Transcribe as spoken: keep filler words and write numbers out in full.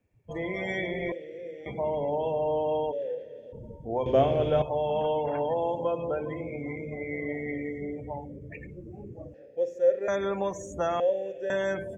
وبغله وبليه وسر المستودع